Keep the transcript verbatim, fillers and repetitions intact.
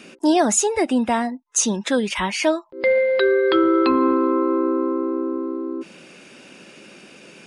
你有新的订单，请注意查收。